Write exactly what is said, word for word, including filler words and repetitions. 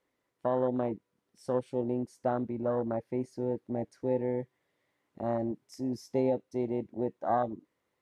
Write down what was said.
Follow my social links down below, my Facebook, my Twitter, and to stay updated with um